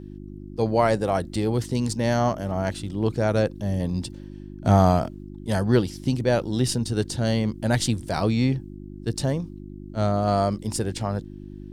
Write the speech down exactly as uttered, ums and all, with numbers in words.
the way that I deal with things now, and I actually look at it and, uh, you know, really think about it, listen to the team, and actually value the team um, instead of trying to